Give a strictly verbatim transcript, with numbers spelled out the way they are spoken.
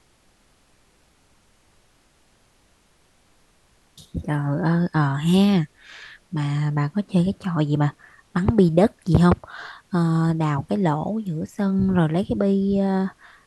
Trời ơi, ờ ha. Mà bà có chơi cái trò gì mà bắn bi đất gì không? Ờ, đào cái lỗ giữa sân rồi lấy cái bi, ờ,